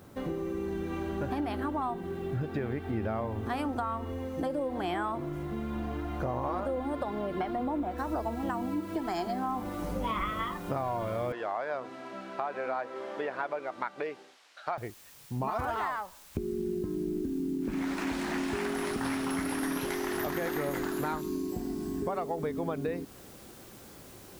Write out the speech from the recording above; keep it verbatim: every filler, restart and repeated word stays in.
Thấy mẹ khóc không? Nó chưa biết gì đâu. Thấy không con? Thấy thương mẹ không? Có. Thương với tội người mẹ mai mốt mẹ khóc là con phải lau nước mắt cho mẹ nghe không? Dạ. Trời ơi giỏi không? Thôi được rồi, bây giờ hai bên gặp mặt đi. Thôi, mở, mở nào. Ok Cường, nào bắt đầu công việc của mình đi.